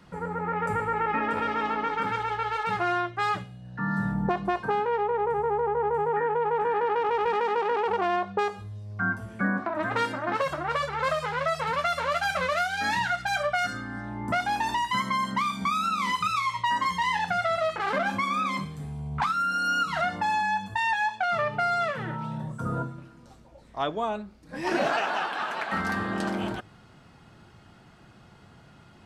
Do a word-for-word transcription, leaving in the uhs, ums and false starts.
I won.